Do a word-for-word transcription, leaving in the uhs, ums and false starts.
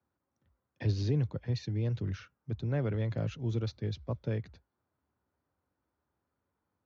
Es zinu, ka esi vientuļš, bet tu nevari vienkārši uzrasties pateikt.